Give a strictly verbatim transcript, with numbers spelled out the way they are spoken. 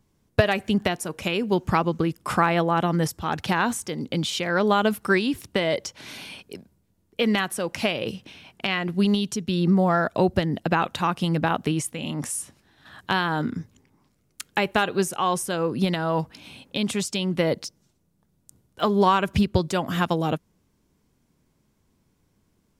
But I think that's okay. We'll probably cry a lot on this podcast and, and share a lot of grief, that, and that's okay. And we need to be more open about talking about these things. Um, I thought it was also, you know, interesting that a lot of people don't have a lot of